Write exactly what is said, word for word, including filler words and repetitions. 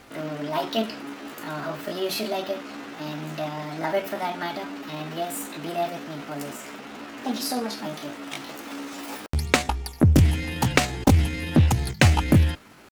to like it. Uh, hopefully you should like it and uh, love it for that matter, and yes, to be there with me always. Thank you so much. Thank you. Thank you.